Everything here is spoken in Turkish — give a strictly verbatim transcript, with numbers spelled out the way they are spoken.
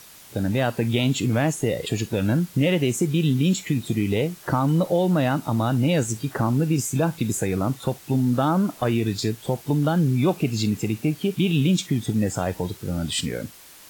Veyahut da genç üniversite çocuklarının neredeyse bir linç kültürüyle kanlı olmayan ama ne yazık ki kanlı bir silah gibi sayılan, toplumdan ayırıcı, toplumdan yok edici nitelikteki bir linç kültürüne sahip olduklarını düşünüyorum.